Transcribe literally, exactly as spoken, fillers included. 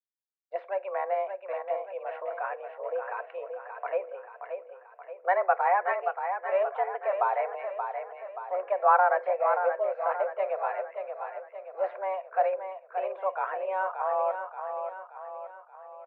جس میں کہ میں نے کی مشہور کہانی سوری کاکی پڑھی تھی میں نے بتایا تھا بتایا پریم چند کے بارے میں بارے میں ان کے دوارا رچے گئے بالکل ساہتیہ کے بارے میں جس میں قریب تین سو کہانیاں اور